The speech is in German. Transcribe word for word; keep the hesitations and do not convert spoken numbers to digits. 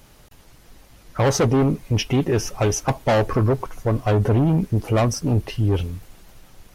Außerdem entsteht es als Abbauprodukt von Aldrin in Pflanzen und Tieren.